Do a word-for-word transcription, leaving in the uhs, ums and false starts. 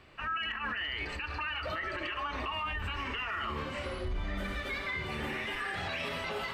Hooray, hooray! Step right up, ladies and gentlemen, boys and girls.